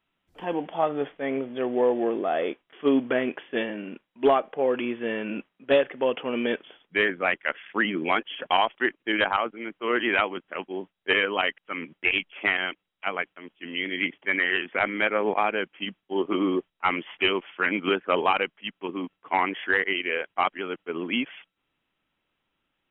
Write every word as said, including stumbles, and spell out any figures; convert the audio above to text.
type of positive things there were were like food banks and block parties and basketball tournaments. There's like a free lunch offered through the housing authority. That was helpful. There's like some day camp. I like some community centers. I met a lot of people who I'm still friends with, a lot of people who, contrary to popular belief,